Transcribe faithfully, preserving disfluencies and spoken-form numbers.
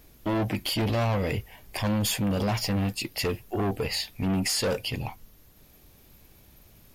Orbiculare comes from the Latin adjective "orbis", meaning circular.